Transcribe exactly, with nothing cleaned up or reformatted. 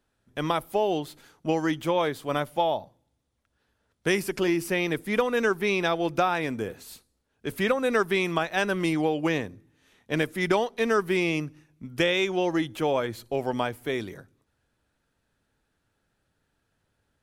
and my foes will rejoice when I fall. Basically, he's saying, if you don't intervene, I will die in this. If you don't intervene, my enemy will win. And if you don't intervene, they will rejoice over my failure.